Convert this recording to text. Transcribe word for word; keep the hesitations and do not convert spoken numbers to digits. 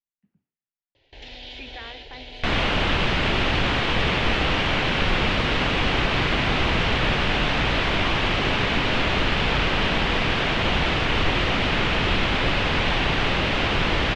She died by